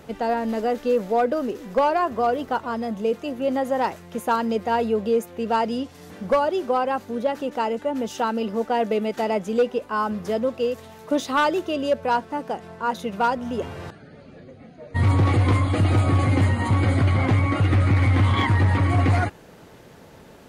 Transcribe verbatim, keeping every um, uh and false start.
नेता नगर के वार्डों में गौरा गौरी का आनंद लेते हुए नजर आए। किसान नेता योगेश तिवारी गौरी गौरा पूजा के कार्यक्रम में शामिल होकर बेमेतरा जिले के आम जनों के खुशहाली के लिए प्रार्थना कर आशीर्वाद लिया।